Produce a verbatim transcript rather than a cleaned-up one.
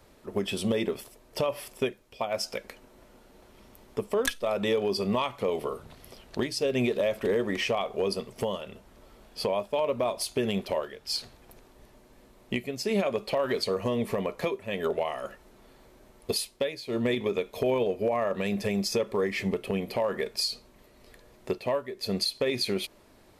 which is made of tough, thick plastic. The first idea was a knockover. Resetting it after every shot wasn't fun, so I thought about spinning targets. You can see how the targets are hung from a coat hanger wire. A spacer made with a coil of wire maintains separation between targets. The targets and spacers